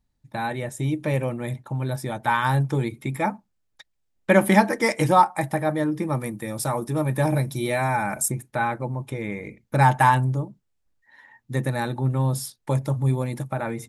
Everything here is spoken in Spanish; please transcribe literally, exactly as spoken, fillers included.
y así, pero no es como la ciudad tan turística. Pero fíjate que eso ha- está cambiando últimamente. O sea, últimamente Barranquilla se está como que tratando de tener algunos puestos muy bonitos para visitar.